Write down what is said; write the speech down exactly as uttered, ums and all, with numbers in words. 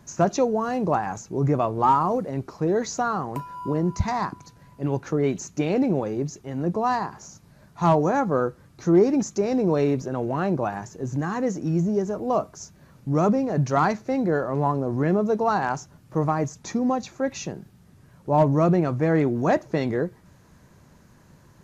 Such a wine glass will give a loud and clear sound when tapped and will create standing waves in the glass. However, creating standing waves in a wine glass is not as easy as it looks. Rubbing a dry finger along the rim of the glass provides too much friction, while rubbing a very wet finger